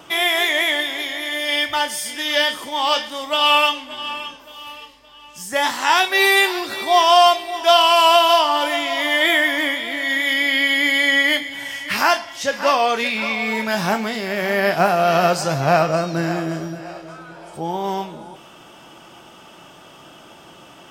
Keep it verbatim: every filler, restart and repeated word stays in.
مستی خود را ز همین خم داریم، هرچه داریم همه از حرم خم.